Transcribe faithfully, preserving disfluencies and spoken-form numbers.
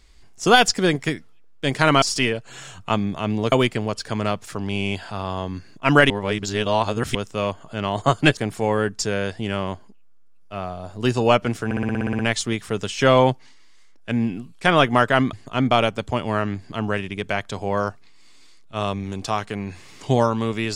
So that's been been kind of my steer. I'm I'm looking at week and what's coming up for me. Um, I'm ready for what other with though. In all honesty, looking forward to you know, uh, Lethal Weapon for next week for the show. And kind of like Mark, I'm I'm about at the point where I'm I'm ready to get back to horror, um, and talking horror movies.